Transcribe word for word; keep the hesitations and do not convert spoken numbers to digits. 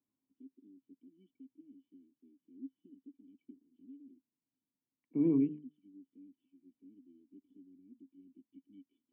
Oui, oui.